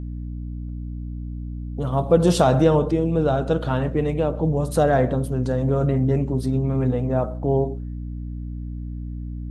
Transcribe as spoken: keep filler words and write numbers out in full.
यहाँ पर जो शादियाँ होती हैं उनमें ज़्यादातर खाने पीने के आपको बहुत सारे आइटम्स मिल जाएंगे, और इंडियन कुजीन में मिलेंगे आपको।